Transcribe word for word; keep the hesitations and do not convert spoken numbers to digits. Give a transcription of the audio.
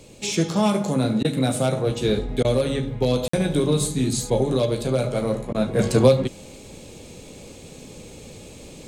شکار کنند یک نفر را که دارای باطن درستی است با او رابطه برقرار کنند، ارتباط